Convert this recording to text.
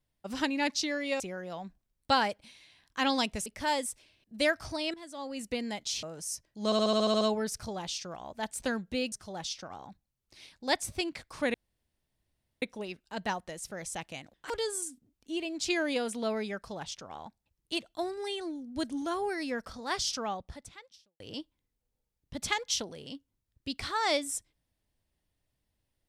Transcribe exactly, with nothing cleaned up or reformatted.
of Honey Nut Cheerio cereal. But I don't like this because their claim has always been that Cheetos lowers cholesterol. That's their big cholesterol. Let's think critically about this for a second. How does eating Cheerios lower your cholesterol? It only would lower your cholesterol potentially, potentially, because